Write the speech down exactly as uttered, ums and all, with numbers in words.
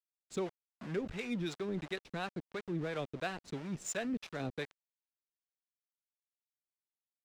So no page is going to get traffic quickly right off the bat, so we send traffic